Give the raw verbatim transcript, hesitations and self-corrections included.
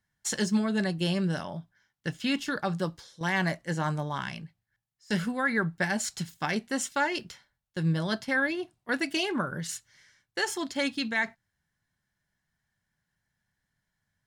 This is more than a game, though. The future of the planet is on the line. So who are your best to fight this fight? The military or the gamers? This will take you back